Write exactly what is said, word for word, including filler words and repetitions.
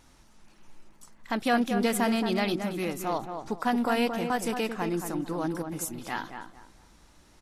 한편 김 대사는 이날 인터뷰에서 북한과의 대화 재개 가능성도 언급했습니다.